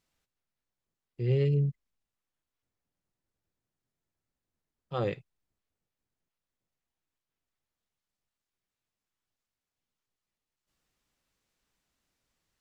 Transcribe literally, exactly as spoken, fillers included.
ええ、はい。